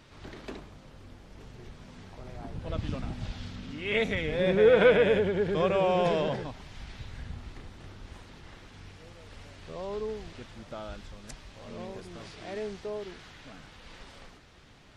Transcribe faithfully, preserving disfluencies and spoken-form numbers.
Con la pilonata. Yeah. Toro. Toro. Che puttana il sole. Era un toro.